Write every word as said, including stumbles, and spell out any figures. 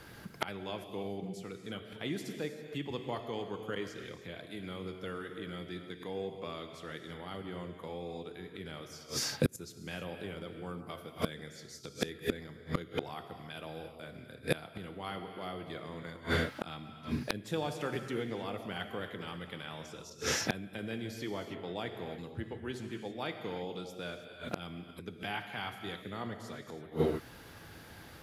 I love gold and sort of, you know, I used to think people that bought gold were crazy, okay? You know, that they're, you know, the, the gold bugs, right? You know, why would you own gold? You know, it's, it's this metal, you know, that Warren Buffett thing. It's just a big thing, a big block of metal. And, yeah, you know, why, why would you own it? Um, until I started doing a lot of macroeconomic analysis. And, and then you see why people like gold. And the people, reason people like gold is that um, the back half of the economic cycle would